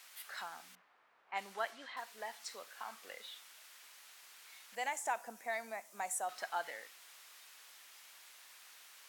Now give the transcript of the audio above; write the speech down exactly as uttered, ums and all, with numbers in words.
come and what you have left to accomplish, then I stopped comparing my, myself to others.